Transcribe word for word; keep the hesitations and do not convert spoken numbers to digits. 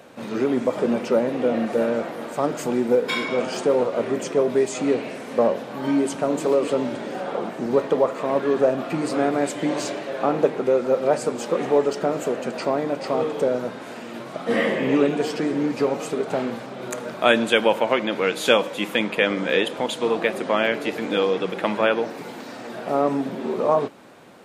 Really bucking the trend, and uh, thankfully that there's still a good skill base here, but we as councillors and we've got to work hard with M Ps and M S Ps and the, the, the rest of the Scottish Borders Council to try and attract uh, new industry, new jobs to the town. And uh, well, for Hawick Knitwear itself, do you think um, it is possible they'll get a buyer? Do you think they'll, they'll become viable? Um,